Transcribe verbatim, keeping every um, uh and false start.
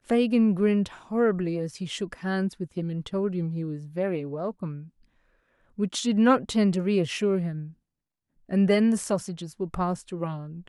Fagin grinned horribly as he shook hands with him and told him he was very welcome, which did not tend to reassure him. And then the sausages were passed around.